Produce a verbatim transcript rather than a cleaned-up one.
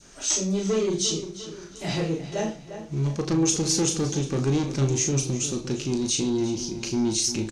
что не вылечить грипп, да? Ну, потому что все, что типа грипп, там еще что-то, такие лечения химические.